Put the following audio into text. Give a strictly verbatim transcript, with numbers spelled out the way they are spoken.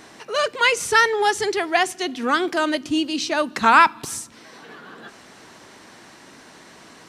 Look, my son wasn't arrested drunk on the T V show Cops.